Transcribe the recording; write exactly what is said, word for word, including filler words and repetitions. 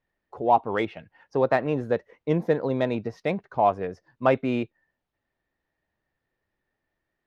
cooperation. So what that means is that infinitely many distinct causes might be